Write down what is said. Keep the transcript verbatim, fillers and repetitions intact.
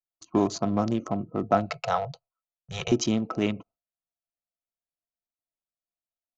withdraw some money from her bank account. The A T M claimed